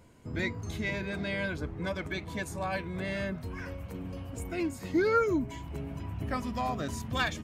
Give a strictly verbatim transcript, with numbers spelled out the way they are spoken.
Big kid in there. There's another big kid sliding in. This thing's huge. It comes with all this splash